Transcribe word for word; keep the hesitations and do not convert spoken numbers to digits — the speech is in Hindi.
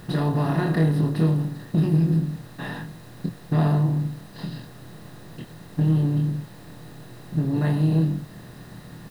जाओ बाहर कहीं सोचो। नहीं